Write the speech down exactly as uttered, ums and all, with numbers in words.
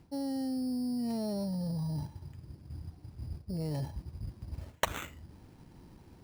Uh, yeah.